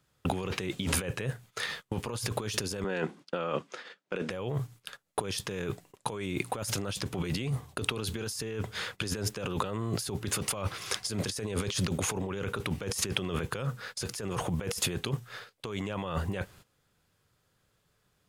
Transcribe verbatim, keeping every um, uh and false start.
отговорът е и двете. Въпросът е кое ще вземе а, предел, кое ще, кой, коя страна ще победи, като разбира се президентът Ердоган се опитва това земетресение вече да го формулира като бедствието на века, с акцент върху бедствието. Той няма някакъв